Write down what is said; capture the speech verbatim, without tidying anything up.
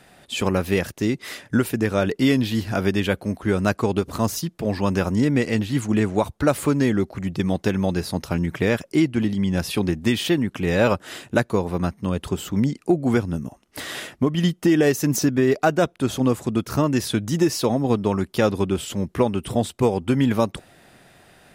Sur la V R T, le fédéral et Engie avaient déjà conclu un accord de principe en juin dernier, mais Engie voulait voir plafonner le coût du démantèlement des centrales nucléaires et de l'élimination des déchets nucléaires. L'accord va maintenant être soumis au gouvernement. Mobilité, la S N C B adapte son offre de train dès ce dix décembre dans le cadre de son plan de transport deux mille vingt-trois.